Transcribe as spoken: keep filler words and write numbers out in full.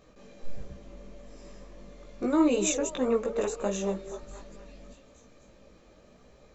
ну и еще что нибудь расскажи.